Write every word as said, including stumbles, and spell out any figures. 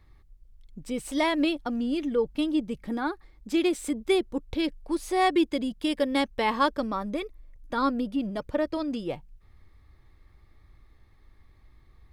जिसलै में अमीर लोकें गी दिक्खनां जेह्ड़े सिद्धे पुट्ठे कुसै बी तरीके कन्नै पैहा कमांदे न तां मिगी नफरत होंदी ऐ।